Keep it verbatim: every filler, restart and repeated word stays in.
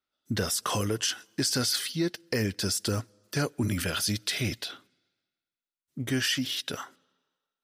Das College ist das viertälteste der Universität. Geschichte